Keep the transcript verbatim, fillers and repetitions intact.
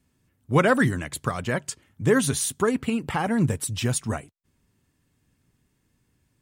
Whatever your next project, there's a spray paint pattern that's just right.